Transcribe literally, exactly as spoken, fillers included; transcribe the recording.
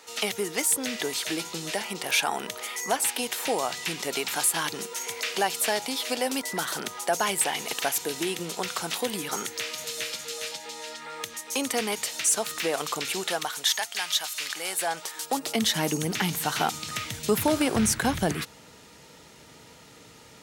Er will wissen, durchblicken, dahinterschauen. Was geht vor hinter den Fassaden? Gleichzeitig will er mitmachen, dabei sein, etwas bewegen und kontrollieren. Internet, Software und Computer machen Stadtlandschaften gläsern und Entscheidungen einfacher. Bevor wir uns körperlich